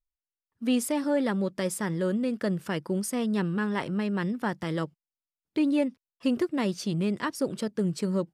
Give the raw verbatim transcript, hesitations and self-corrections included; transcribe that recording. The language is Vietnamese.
Vì xe hơi là một tài sản lớn nên cần phải cúng xe nhằm mang lại may mắn và tài lộc. Tuy nhiên, hình thức này chỉ nên áp dụng cho từng trường hợp